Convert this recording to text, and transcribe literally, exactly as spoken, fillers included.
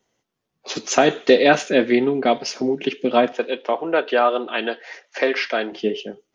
Zur Zeit der Ersterwähnung gab es vermutlich bereits seit etwa hundert Jahren eine Feldsteinkirche.